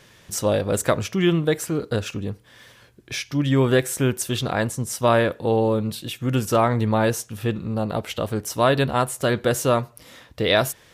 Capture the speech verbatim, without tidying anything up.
zwei, weil es gab einen Studienwechsel, äh, Studien, Studiowechsel zwischen eins und zwei und ich würde sagen, die meisten finden dann ab Staffel zwei den Artstyle besser. Der erste